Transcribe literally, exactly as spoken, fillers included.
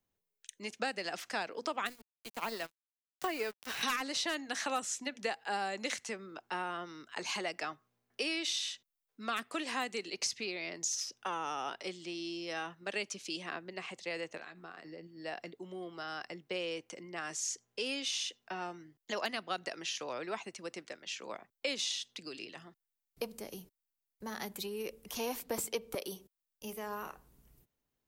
نتبادل أفكار وطبعا نتعلم. طيب علشان خلاص نبدأ نختم الحلقة، إيش مع كل هذه الإكسبيرينس اللي مريتي فيها من ناحية ريادة الأعمال، الأمومة، البيت، الناس، إيش لو أنا أبغى أبدأ مشروع والواحدة تبغى تبدأ مشروع، إيش تقولي لها؟ ابدأي. ما أدري كيف بس ابدأي. إذا